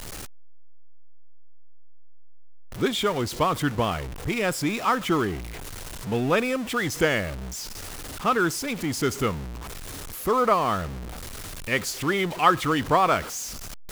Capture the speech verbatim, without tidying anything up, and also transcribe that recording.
This show is sponsored by P S E Archery, Millennium Tree Stands, Hunter Safety System, Third Arm, Extreme Archery Products,